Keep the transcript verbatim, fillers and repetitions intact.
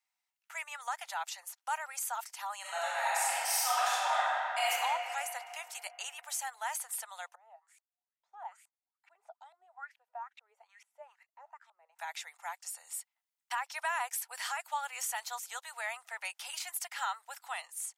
Premium luggage options, buttery soft Italian leathers. So much more. It's all priced at fifty to eighty percent less than similar brands. Plus, Quince only works with factories that use safe and ethical manufacturing practices. Pack your bags with high-quality essentials you'll be wearing for vacations to come with Quince.